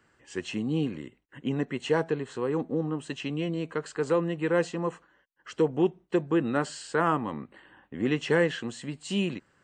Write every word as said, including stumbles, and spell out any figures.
сочинили и напечатали в своем умном сочинении, как сказал мне Герасимов, что будто бы на самом величайшем светиле